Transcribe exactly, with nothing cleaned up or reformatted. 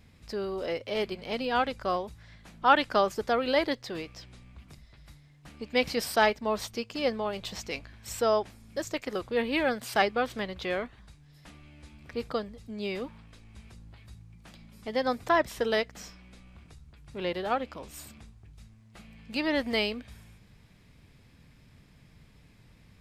to uh, add in any article articles that are related to it. It makes your site more sticky and more interesting. So let's take a look. We're here on Sidebars Manager. Click on New, and then on Type select Related Articles. Give it a name.